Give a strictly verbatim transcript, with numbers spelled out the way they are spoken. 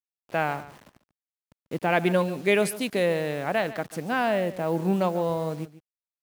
Eta, eta binon geroztik, ara, elkartzen ga, eta urrunago